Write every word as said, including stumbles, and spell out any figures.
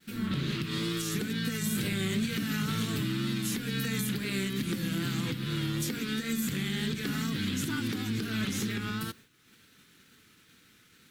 Truth is in you. Truth is with you. Truth is in you. Stop the show.